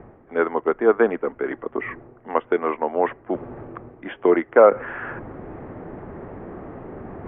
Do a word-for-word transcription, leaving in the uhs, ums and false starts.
Η Νέα Δημοκρατία δεν ήταν περίπατος. Είμαστε ένας νομός που ιστορικά